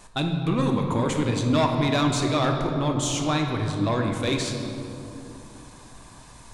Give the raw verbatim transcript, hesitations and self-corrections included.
And Bloom, of course, with his knock-me-down cigar, putting on swank with his lordy face.